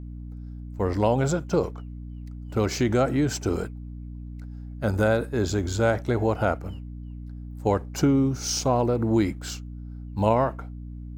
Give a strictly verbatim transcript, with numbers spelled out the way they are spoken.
for as long as it took, till she got used to it. And that is exactly what happened. For two solid weeks, Mark